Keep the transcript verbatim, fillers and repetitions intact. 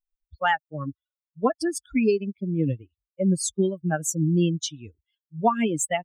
platform. What does creating community in the School of Medicine mean to you? Why is that